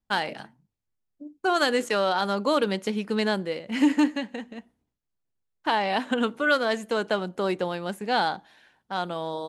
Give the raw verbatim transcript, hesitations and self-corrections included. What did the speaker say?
はい。あ、そうなんですよ。あの、ゴールめっちゃ低めなんで。はい。あの、プロの味とは多分遠いと思いますが、あの、